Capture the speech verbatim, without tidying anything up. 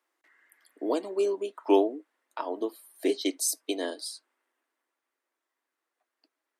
When will we grow out of fidget spinners?